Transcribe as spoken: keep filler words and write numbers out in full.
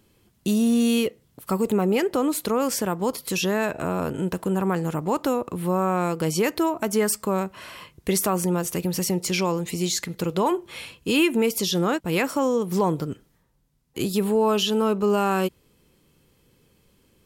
И в какой-то момент он устроился работать уже на такую нормальную работу в газету одесскую, перестал заниматься таким совсем тяжелым физическим трудом и вместе с женой поехал в Лондон. Его женой была